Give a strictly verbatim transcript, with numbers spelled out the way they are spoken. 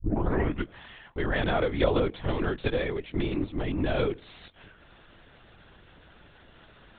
We ran out of yellow toner today, which means my notes